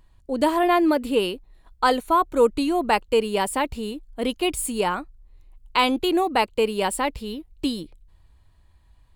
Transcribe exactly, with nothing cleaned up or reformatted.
उदाहरणांमध्ये alpha प्रोटिओबॅक्टेरियासाठी rickettsia, अँटिनोबॅक्टेरियासाठी T.